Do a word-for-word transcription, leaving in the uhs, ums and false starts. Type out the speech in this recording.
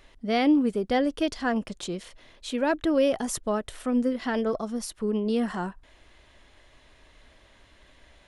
Then, with a delicate handkerchief, she rubbed away a spot from the handle of a spoon near her.